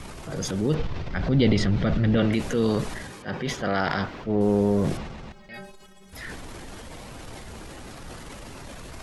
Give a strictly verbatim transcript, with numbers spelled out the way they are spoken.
tersebut aku jadi sempat ngedown gitu. Tapi setelah aku